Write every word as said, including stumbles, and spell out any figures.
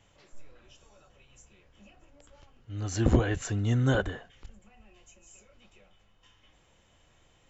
называется не надо